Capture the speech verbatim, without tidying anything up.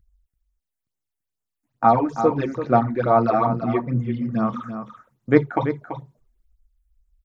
Außerdem klang der Alarm irgendwie nach Wecker, Wecker.